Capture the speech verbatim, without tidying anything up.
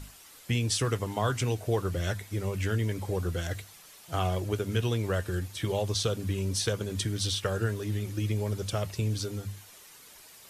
being sort of a marginal quarterback, you know, a journeyman quarterback uh, with a middling record, to all of a sudden being seven and two as a starter and leading leading one of the top teams in the